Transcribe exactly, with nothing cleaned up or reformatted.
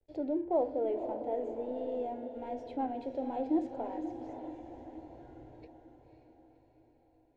Tudo um pouco, eu leio fantasia, mas ultimamente eu tô mais nas clássicas.